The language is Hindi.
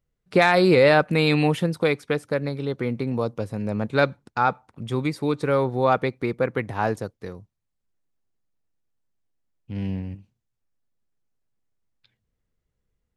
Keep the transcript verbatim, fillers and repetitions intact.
क्या ही है, अपने इमोशंस को एक्सप्रेस करने के लिए पेंटिंग बहुत पसंद है। मतलब आप जो भी सोच रहे हो वो आप एक पेपर पे ढाल सकते हो। हम्म।